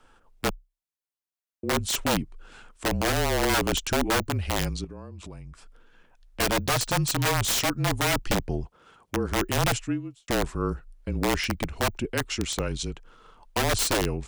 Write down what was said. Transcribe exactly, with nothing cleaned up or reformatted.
One sweep from one or more of his two open hands at arm's length, at a distance among certain of our people, where her industry would serve her, and where she could hope to exercise it, unassailed